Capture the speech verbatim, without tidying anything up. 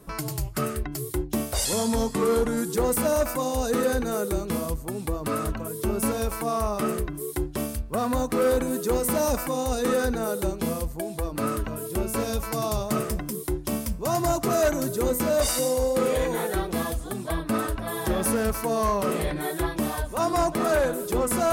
Omokweru Josepha yena langa vumba maka Josepha. Omokweru Josepha yena langa vumba maka Josepha. Omokweru Josepha yena langa vumba maka Josepha. Omokweru Josepha.